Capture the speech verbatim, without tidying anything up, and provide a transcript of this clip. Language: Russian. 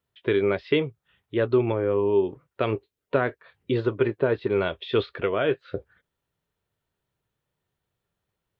четыре на семь, я думаю, там так изобретательно все скрывается.